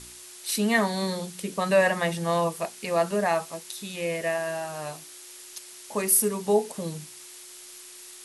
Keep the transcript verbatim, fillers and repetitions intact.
Tinha um que quando eu era mais nova, eu adorava, que era Koisuru Bokun.